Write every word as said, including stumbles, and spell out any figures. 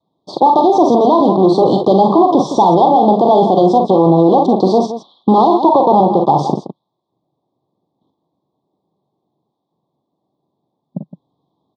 o parece similar incluso, y tenés como que saber realmente la diferencia entre uno y el otro. Entonces, no es poco común que pase.